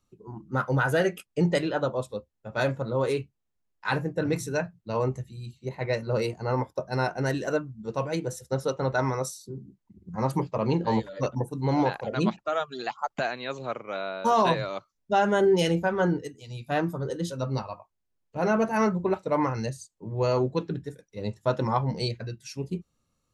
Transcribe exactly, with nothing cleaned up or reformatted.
مع ومع ذلك انت قليل الادب اصلا، فاهم؟ فاللي هو ايه، عارف انت الميكس ده، لو انت في في حاجه اللي هو ايه، انا محت... انا انا قليل الادب بطبعي، بس في نفس الوقت انا بتعامل مع ناس مع ناس محترمين، او ايوه، ايوه. المفروض المفروض ان هم انا محترمين. محترم حتى ان يظهر آه، اه، شيء اخر. فمن يعني فمن يعني فاهم، فما نقلش ادبنا على بعض. فانا بتعامل بكل احترام مع الناس، و... وكنت بتفق يعني اتفقت معاهم ايه، حددت شروطي.